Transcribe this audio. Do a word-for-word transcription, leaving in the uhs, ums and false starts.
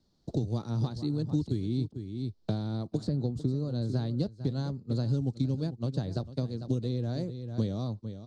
của họa họa sĩ Nguyễn Thu Thủy. À, bức tranh gốm sứ gọi là dài nhất Việt Nam, nó dài hơn một ki lô mét, nó trải dọc theo cái bờ đê đấy, mày hiểu không?